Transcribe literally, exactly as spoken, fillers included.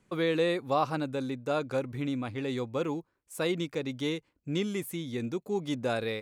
ವೇಳೆ ವಾಹನದಲ್ಲಿದ್ದ ಗರ್ಭಿಣಿ ಮಹಿಳೆಯೊಬ್ಬರು ಸೈನಿಕರಿಗೆ ನಿಲ್ಲಿಸಿ ಎಂದು ಕೂಗಿದ್ದಾರೆ.